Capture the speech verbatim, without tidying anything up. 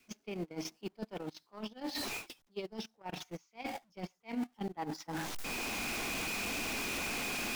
les tendes i totes les coses, i a dos quarts de set ja estem en dansa.